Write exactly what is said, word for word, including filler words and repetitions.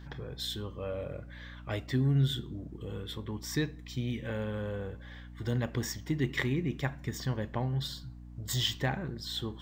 sur euh, iTunes ou euh, sur d'autres sites qui euh, vous donnent la possibilité de créer des cartes questions-réponses digitales sur